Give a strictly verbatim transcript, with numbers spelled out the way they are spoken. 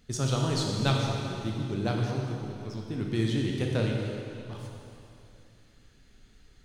Et Saint-Germain et son argent, le dégoût de l'argent que peut représenter le P S G et les Qataris.